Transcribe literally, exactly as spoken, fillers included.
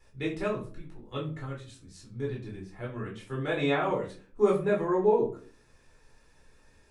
They tell of people unconsciously submitted to this hemorrhage for many hours who have never awoke.